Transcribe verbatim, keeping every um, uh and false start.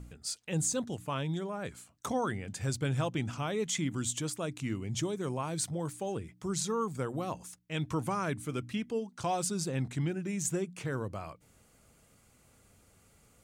and simplifying your life. Corient has been helping high achievers just like you enjoy their lives more fully, preserve their wealth, and provide for the people, causes, and communities they care about.